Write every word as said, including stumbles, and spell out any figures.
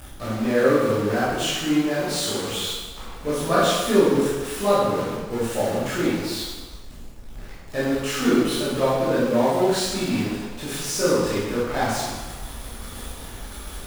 A narrow though rapid stream at its source was much filled with floodwood or fallen trees, and the troops adopted a novel expedient to facilitate their passing.